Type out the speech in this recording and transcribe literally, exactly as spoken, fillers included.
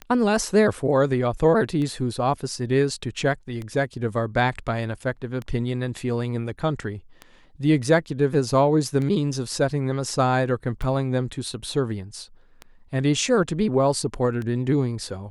Unless, therefore, the authorities whose office it is to check the executive are backed by an effective opinion and feeling in the country, the executive is always the means of setting them aside or compelling them to subservience, and is sure to be well supported in doing so.